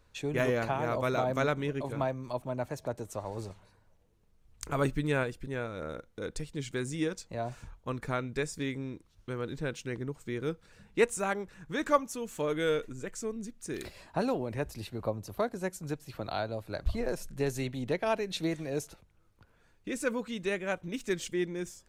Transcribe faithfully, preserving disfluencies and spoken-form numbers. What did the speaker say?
Schön ja, lokal ja, ja, weil, auf, meinem, weil Amerika. Auf, meinem, auf meiner Festplatte zu Hause. Aber ich bin ja, ich bin ja äh, technisch versiert ja. und kann deswegen, wenn mein Internet schnell genug wäre, jetzt sagen, willkommen zu Folge sechsundsiebzig. Hallo und herzlich willkommen zu Folge sechsundsiebzig von I Love Lab. Hier ist der Sebi, der gerade in Schweden ist. Hier ist der Wookie, der gerade nicht in Schweden ist.